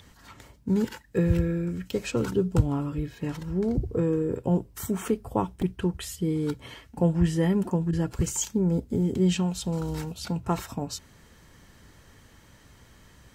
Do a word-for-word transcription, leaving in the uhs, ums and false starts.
Mais euh, quelque chose de bon arrive vers vous. Euh, on vous fait croire plutôt que c'est qu'on vous aime, qu'on vous apprécie, mais les gens sont, sont pas francs.